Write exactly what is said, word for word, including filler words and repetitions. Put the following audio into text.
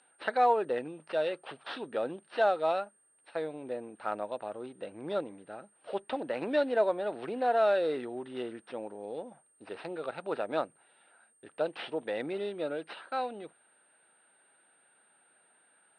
차가울 냉자에 국수 면자가 사용된 단어가 바로 이 냉면입니다. 보통 냉면이라고 하면 우리나라의 요리의 일종으로 이제 생각을 해보자면 일단 주로 메밀면을 차가운 육